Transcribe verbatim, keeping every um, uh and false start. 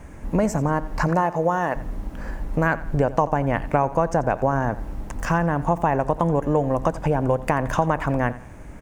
ไม่สามารถทำได้เพราะว่านะเดี๋ยวต่อไปเนี่ยเราก็จะแบบว่าค่าน้ำค่าไฟเราก็ต้องลดลงเราก็จะพยายามลดการเข้ามาทำงาน